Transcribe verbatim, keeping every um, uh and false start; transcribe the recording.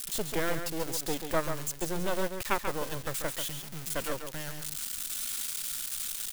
Such a guarantee of the state governments is another capital imperfection in federal plans.